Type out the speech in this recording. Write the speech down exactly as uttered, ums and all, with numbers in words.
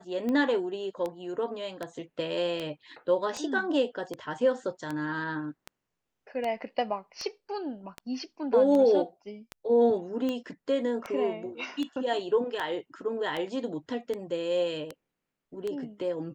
옛날에 우리 거기 유럽 여행 갔을 때 너가 시간 응. 계획까지 다 세웠었잖아. 그래, 그때 막 십 분, 막 이십 분 단위로 오, 세웠지. 어, 우리 그때는 그 그래. 뭐 엠비티아이 이런 게 알, 그런 게 알지도 못할 텐데 우리 응. 그때 엄청